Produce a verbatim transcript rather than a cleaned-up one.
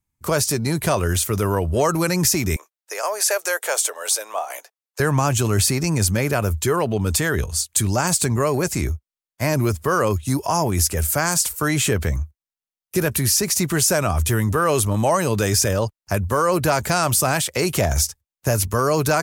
Quest new colors for their award-winning seating. They always have their customers in mind. Their modular seating is made out of durable materials to last and grow with you. And with Burrow, you always get fast, free shipping. Get up to sixty percent off during Burrow's Memorial Day sale at burrow.com slash ACAST. That's burrow.